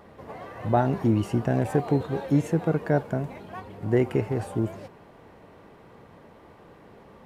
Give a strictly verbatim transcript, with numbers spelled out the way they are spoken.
Van y visitan el sepulcro y se percatan de que Jesús